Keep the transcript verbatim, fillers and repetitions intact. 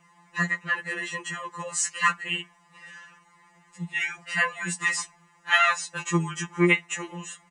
Pac-Man Division two called Scapy. You can use this as a tool to create tools.